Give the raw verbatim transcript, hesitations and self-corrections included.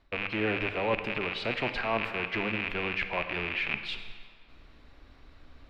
Gear developed into a central town for adjoining village populations.